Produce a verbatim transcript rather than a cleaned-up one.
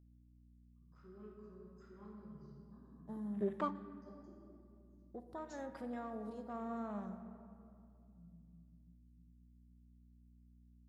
그, 그, 그런 건 있었나? 오빠? 오빠는, 어쨌든? 오빠는 그냥 우리가 음,